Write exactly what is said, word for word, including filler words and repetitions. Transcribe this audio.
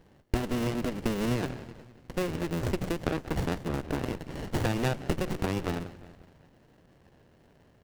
by the end of the year. three hundred sixty-five percent more time. Sign up to the program.